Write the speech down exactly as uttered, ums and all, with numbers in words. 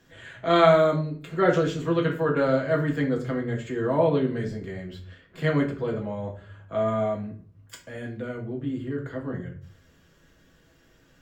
Um, congratulations. We're looking forward to everything that's coming next year. All the amazing games. Can't wait to play them all. Um, and uh, we'll be here covering it.